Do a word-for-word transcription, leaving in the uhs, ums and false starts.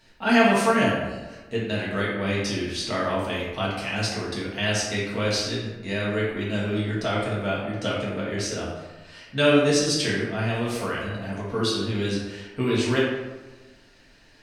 I have a friend. Isn't that a great way to start off a podcast or to ask a question? Yeah, Rick, we know who you're talking about. You're talking about yourself. No, this is true. I have a friend. I have a person who is who is written